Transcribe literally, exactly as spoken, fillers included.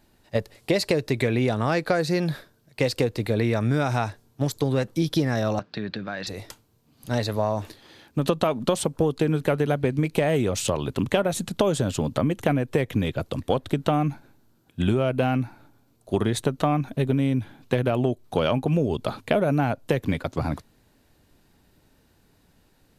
Et keskeyttikö liian aikaisin, keskeyttikö liian myöhään? Musta tuntuu, että ikinä ei olla tyytyväisiä. Näin se vaan on. No tuossa tota, puhuttiin, nyt käytiin läpi, että mikä ei ole sallittu. Käydään sitten toiseen suuntaan. Mitkä ne tekniikat on? Potkitaan, lyödään, kuristetaan, eikö niin? Tehdään lukkoja. Onko muuta? Käydään nämä tekniikat vähän.